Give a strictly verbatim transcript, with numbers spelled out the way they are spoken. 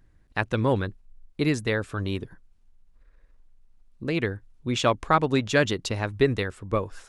At the moment, it is there for neither. Later, we shall probably judge it to have been there for both.